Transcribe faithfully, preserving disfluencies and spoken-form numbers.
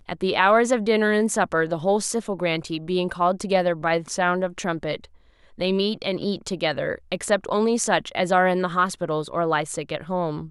At the hours of dinner and supper, the whole Syphilgrante being called together by the sound of trumpet, they meet and eat together, except only such as are in the hospitals or lie sick at home.